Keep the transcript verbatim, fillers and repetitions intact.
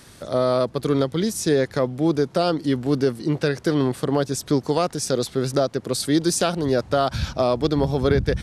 Патрульна поліція, яка буде там і буде в інтерактивному форматі спілкуватися, розповідати про свої досягнення та будемо говорити